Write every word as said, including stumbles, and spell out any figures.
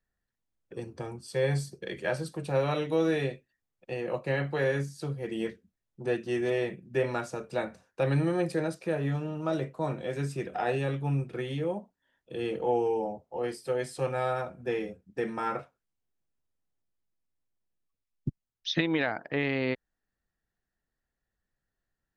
Entonces, eh, ¿has escuchado algo de, eh, o qué me puedes sugerir de allí de, de Mazatlán? También me mencionas que hay un malecón, es decir, ¿hay algún río eh, o, o esto es zona de, de mar? Sí, mira, eh,